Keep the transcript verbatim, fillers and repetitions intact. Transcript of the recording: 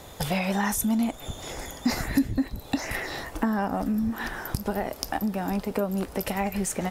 the very last minute. um, but I'm going to go meet the guy who's gonna